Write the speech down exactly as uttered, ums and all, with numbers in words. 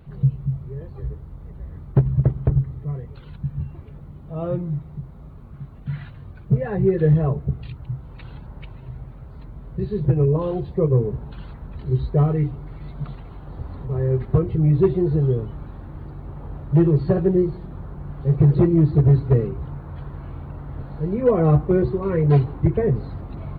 Got it. Um, we are here to help. This has been a long struggle. We started by a bunch of musicians in the middle seventies and continues to this day. And you are our first line of defense.